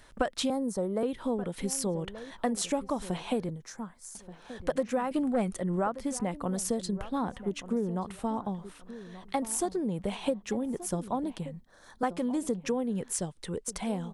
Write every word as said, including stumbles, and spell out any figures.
But Tienzo laid hold of his sword and struck off a head in a trice. But the dragon went and rubbed his neck on a certain plant which grew not far off, and suddenly the head joined itself on again, like a lizard joining itself to its tail.